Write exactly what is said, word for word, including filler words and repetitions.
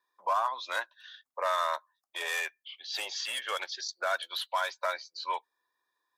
Barros, né, para é, sensível à necessidade dos pais estarem se deslocando